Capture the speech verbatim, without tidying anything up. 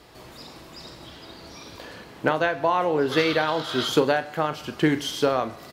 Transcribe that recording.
Now that bottle is eight ounces, so that constitutes um,